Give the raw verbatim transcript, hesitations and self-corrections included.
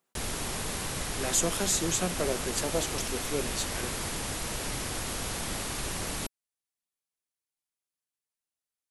Las hojas se usan para techar las construcciones.